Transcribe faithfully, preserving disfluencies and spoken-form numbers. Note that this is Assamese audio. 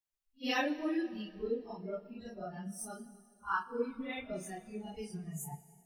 ইয়াৰ উপৰিও ডিগবৈত সংৰক্ষিত বনাঞ্চল আকৈ ঘোঁৰাৰ প্ৰজাতিৰ বাবে জনাজাত।